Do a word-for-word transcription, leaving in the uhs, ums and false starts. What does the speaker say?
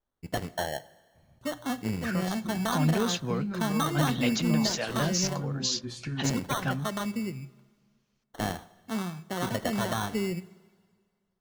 Kondo's work on the Legend of Zelda scores has become